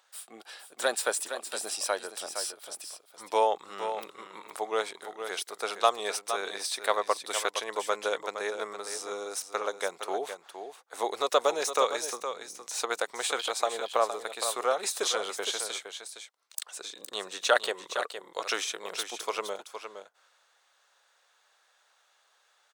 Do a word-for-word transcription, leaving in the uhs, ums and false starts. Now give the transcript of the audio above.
Trends Festival, Business Insider Trends Festival. Bo, bo w, ogóle, w ogóle, wiesz, to też dla mnie jest, jest ciekawe bardzo doświadczenie, bo będę, będę jednym z, z prelegentów. Notabene jest to, jest to, jest to sobie tak myślę czasami naprawdę takie surrealistyczne, że wiesz, jesteś, jesteś, jesteś nie wiem, dzieciakiem, dzieciakiem oczywiście, nie wiem, współtworzymy